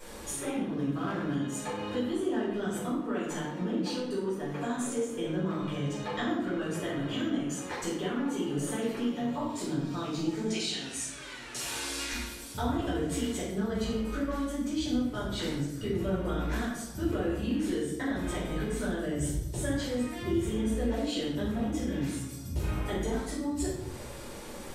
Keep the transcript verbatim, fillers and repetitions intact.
Stable environments. The Visio Plus operator makes your doors the fastest in the market and promotes their mechanics to guarantee your safety and optimum hygiene conditions. I O T technology provides additional functions through mobile apps for both users and technical service, such as easy installation and maintenance, adaptable to